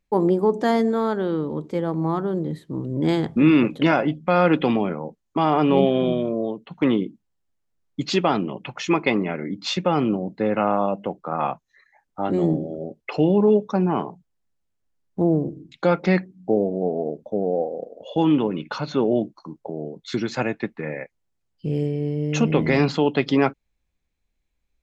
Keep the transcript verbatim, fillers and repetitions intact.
構見応えのあるお寺もあるんですもんね。うん。いや、いっぱいあると思うよ。まあ、あのね。ー特に一番の、徳島県にある一番のお寺とか、あのうん。ー灯籠かなおう。が結構、こう、本堂に数多く、こう、吊るされてて、へちょっと幻え。想的な